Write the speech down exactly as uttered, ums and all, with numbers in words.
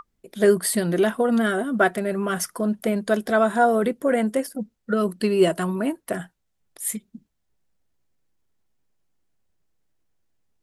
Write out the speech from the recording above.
reducción de la jornada, va a tener más contento al trabajador y por ende su productividad aumenta. Sí.